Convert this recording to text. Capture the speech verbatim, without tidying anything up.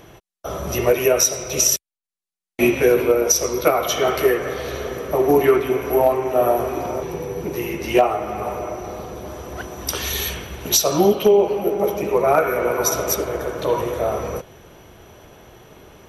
di Maria Santissima per salutarci, anche augurio di un buon di, di anno. Un saluto in particolare alla nostra azione cattolica